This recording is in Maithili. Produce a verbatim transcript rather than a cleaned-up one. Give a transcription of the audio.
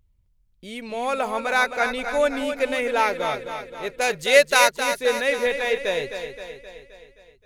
ई मॉल हमरा कनिको नीक नहि लागल। एतय जे ताकू से नहि भेटैत अछि।